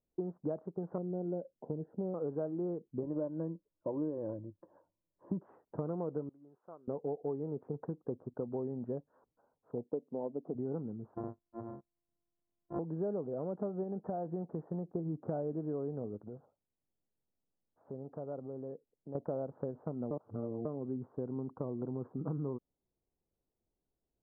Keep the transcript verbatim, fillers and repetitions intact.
gerçek insanlarla konuşma özelliği beni benden alıyor yani. Hiç tanımadığım bir insanla o oyun için kırk dakika boyunca sohbet muhabbet ediyorum ya mesela. O güzel oluyor ama tabii benim tercihim kesinlikle hikayeli bir oyun olurdu. Senin kadar böyle ne kadar sevsem de o bilgisayarımın kaldırmasından dolayı